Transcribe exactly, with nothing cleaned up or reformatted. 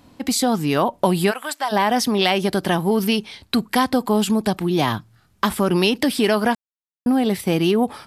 Επεισόδιο, ο Γιώργος Νταλάρας μιλάει για το τραγούδι «Του κάτω κόσμου τα πουλιά». Αφορμή το χειρόγραφο του Ελευθερίου